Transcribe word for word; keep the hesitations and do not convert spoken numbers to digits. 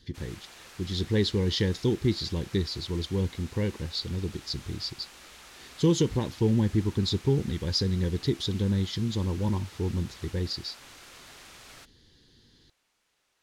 page, which is a place where I share thought pieces like this as well as work in progress and other bits and pieces. It's also a platform where people can support me by sending over tips and donations on a one-off or monthly basis.